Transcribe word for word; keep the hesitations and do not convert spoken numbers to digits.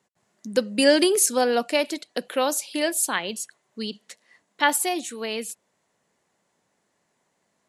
The buildings were located across hillsides with passageways.